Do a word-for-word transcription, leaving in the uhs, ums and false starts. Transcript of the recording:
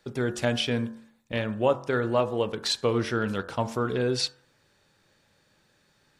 put their attention and what their level of exposure and their comfort is.